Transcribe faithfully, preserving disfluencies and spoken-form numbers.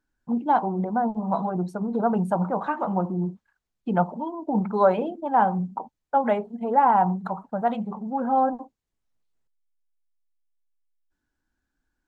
Nghĩ là ừ, nếu mà mọi người được sống như thế mà mình sống kiểu khác mọi người thì thì nó cũng buồn cười ấy. Nên là cũng, đâu đấy cũng thấy là có, có gia đình thì cũng vui hơn.